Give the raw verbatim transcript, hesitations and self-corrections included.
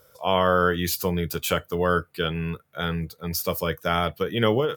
are, you still need to check the work and and and stuff like that. But, you know, what